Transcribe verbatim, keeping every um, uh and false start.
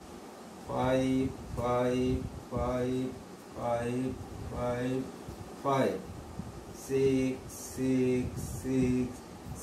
five, five, five, five, five, five, six, six, six,